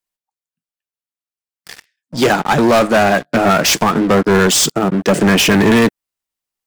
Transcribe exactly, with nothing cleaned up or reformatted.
Yeah, I love that uh, Spantenberger's um, definition, and it